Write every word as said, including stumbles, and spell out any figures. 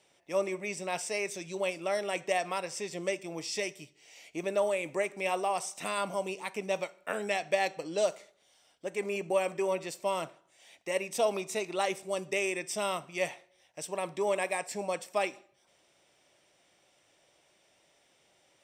The only reason I say it so you ain't learn like that, my decision making was shaky. Even though it ain't break me, I lost time, homie. I can never earn that back, but look, look at me, boy, I'm doing just fine. Daddy told me take life one day at a time. Yeah, that's what I'm doing. I got too much fight.